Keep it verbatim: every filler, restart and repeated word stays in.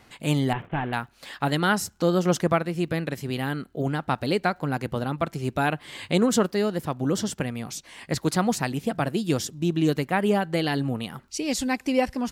en la sala. Además, todos los que participen recibirán una papeleta con la que podrán participar en un sorteo de fabulosos premios. Escuchamos a Alicia Pardillos, bibliotecaria de la Almunia. Sí, es una actividad que hemos